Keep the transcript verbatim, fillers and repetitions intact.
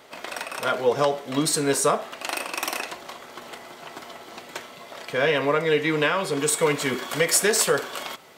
That will help loosen this up. Okay, and what I'm going to do now is I'm just going to mix this for